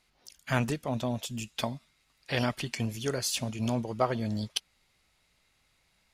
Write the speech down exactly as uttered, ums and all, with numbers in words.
Indépendante du temps, elle implique une violation du nombre baryonique.